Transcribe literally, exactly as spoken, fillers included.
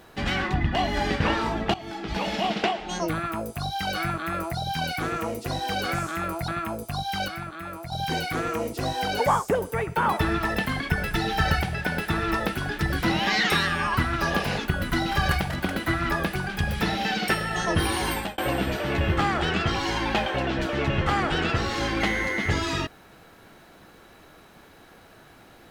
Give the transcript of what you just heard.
One, two, three, four.